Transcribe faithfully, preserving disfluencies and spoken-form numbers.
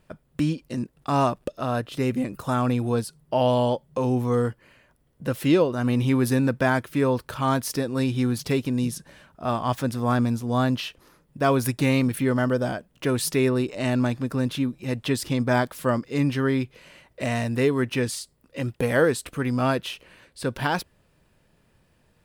beaten up. Uh, Jadeveon Clowney was all over the field. I mean, he was in the backfield constantly. He was taking these uh, offensive linemen's lunch. That was the game, if you remember that. Joe Staley and Mike McGlinchey had just came back from injury, and they were just embarrassed pretty much. So pass